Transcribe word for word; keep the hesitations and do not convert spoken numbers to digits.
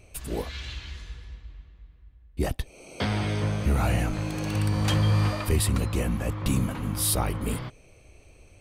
for. Yet, here I am, facing again that demon inside me.